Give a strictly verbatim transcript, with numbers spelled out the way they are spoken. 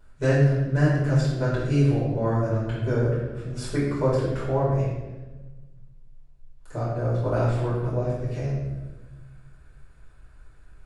Then men cast him unto evil more than unto good. From the sweet cloister tore me. God knows what afterward my life became.